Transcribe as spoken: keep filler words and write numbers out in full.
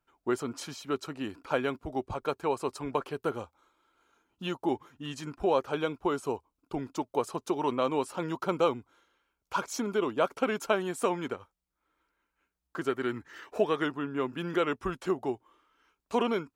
외선 칠십여 척이 달량포구 바깥에 와서 정박했다가 이윽고 이진포와 달량포에서 동쪽과 서쪽으로 나누어 상륙한 다음 닥치는 대로 약탈을 자행했사옵니다. 그자들은 호각을 불며 민가를 불태우고 더러는